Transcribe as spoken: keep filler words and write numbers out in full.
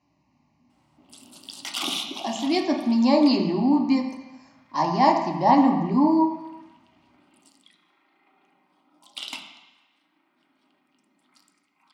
А Света меня не любит, а я тебя люблю.